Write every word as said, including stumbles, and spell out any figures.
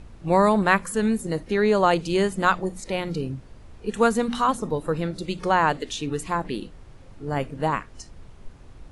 Moral maxims and ethereal ideas notwithstanding, it was impossible for him to be glad that she was happy, like that.